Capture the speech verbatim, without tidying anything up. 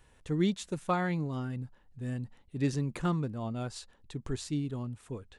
To reach the firing line, then, it is incumbent on us to proceed on foot.